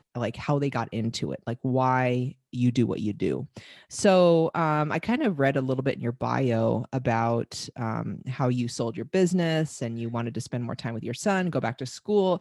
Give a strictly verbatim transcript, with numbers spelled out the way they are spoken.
like how they got into it, like why you do what you do. So um, I kind of read a little bit in your bio about um, how you sold your business and you wanted to spend more time with your son, go back to school.